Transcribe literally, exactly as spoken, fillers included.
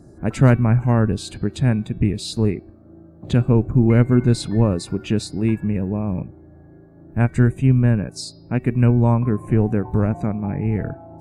I tried my hardest to pretend to be asleep, to hope whoever this was would just leave me alone. After a few minutes, I could no longer feel their breath on my ear,